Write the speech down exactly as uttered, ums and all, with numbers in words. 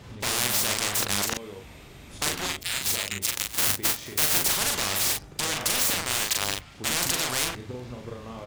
five seconds and loyal to That's a ton of us. They're a decent amount of time. We don't know.